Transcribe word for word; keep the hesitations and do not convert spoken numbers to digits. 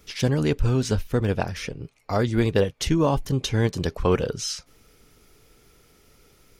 generally oppose affirmative action, arguing that it too often turns into quotas.